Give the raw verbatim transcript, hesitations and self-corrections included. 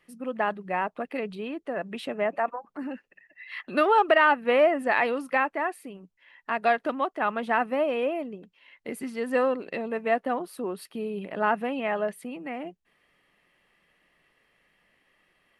desgrudar do gato, acredita? A bicha velha tava numa braveza, aí os gatos é assim. Agora tomou trauma, já vê ele. Esses dias eu, eu levei até um susto, que lá vem ela assim, né?